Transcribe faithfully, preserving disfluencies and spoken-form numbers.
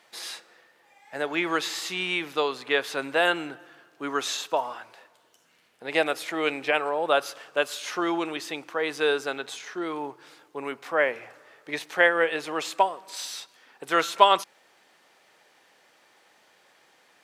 and that we receive those gifts, and then we respond. And again, that's true in general. That's, that's true when we sing praises, and it's true when we pray. Because prayer is a response. It's a response.